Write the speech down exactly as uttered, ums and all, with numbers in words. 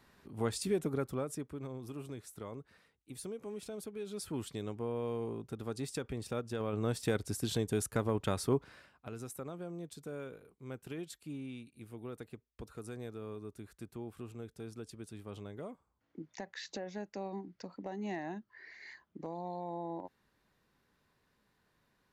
Właściwie to gratulacje płyną z różnych stron i w sumie pomyślałem sobie, że słusznie, no bo te dwadzieścia pięć lat działalności artystycznej to jest kawał czasu, ale zastanawia mnie, czy te metryczki i w ogóle takie podchodzenie do, do tych tytułów różnych to jest dla ciebie coś ważnego? Tak szczerze to, to chyba nie, bo